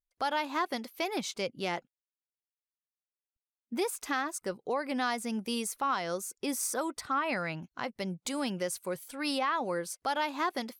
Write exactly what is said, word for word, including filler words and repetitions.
but I haven't finished it yet. This task of organizing these files is so tiring. I've been doing this for three hours, but I haven't